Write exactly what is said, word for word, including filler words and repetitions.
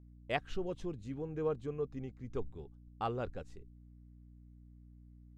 একশো বছর জীবন দেওয়ার জন্য তিনি কৃতজ্ঞ আল্লাহর কাছে।